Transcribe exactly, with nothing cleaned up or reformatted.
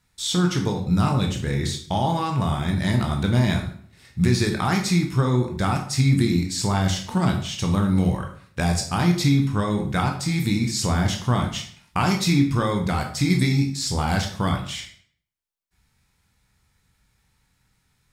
Searchable knowledge base, all online and on demand. Visit itpro.tv slash crunch to learn more. That's itpro.tv slash crunch. itpro.tv slash crunch.